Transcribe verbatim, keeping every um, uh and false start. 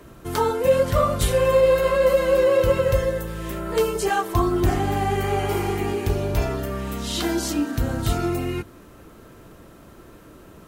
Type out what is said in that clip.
风雨同去，鳞甲风雷，身心何惧。